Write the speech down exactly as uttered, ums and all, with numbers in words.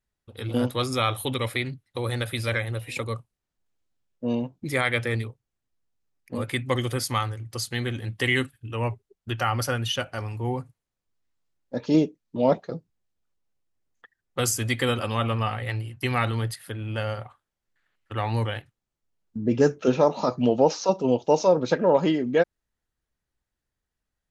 اللي مم. هتوزع الخضرة فين، هو هنا في زرع هنا في شجر، مم. دي حاجة تاني بقى. مم. وأكيد برضو تسمع عن التصميم الانتريور اللي هو بتاع مثلا الشقة من جوه. اكيد مؤكد. بس دي كده الأنواع اللي أنا يعني دي معلوماتي في ال- في العمارة يعني. بجد شرحك مبسط ومختصر بشكل رهيب.